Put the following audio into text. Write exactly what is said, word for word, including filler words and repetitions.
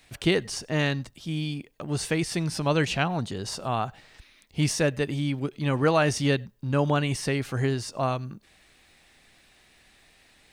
kids, and he was facing some other challenges. Uh, he said that he, you know, realized he had no money saved for his um,